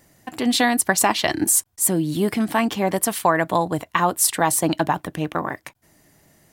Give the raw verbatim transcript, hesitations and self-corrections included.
insurance for sessions so you can find care that's affordable without stressing about the paperwork.